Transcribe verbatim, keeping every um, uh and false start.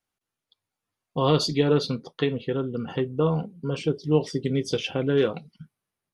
Ɣas gar-asent qqim kra n lemḥibba, maca tluɣ tegnit acḥal aya.